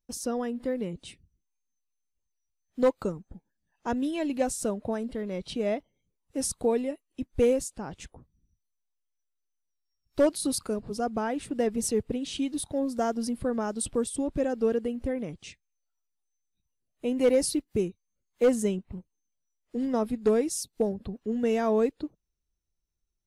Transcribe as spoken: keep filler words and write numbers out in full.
ligação à internet. No campo, a minha ligação com a internet é, escolha I P estático. Todos os campos abaixo devem ser preenchidos com os dados informados por sua operadora da internet. Endereço I P, exemplo, cento e noventa e dois ponto cento e sessenta e oito